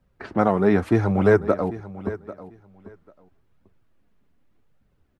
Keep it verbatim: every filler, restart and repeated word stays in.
كمال عليا فيها مولات بقى و...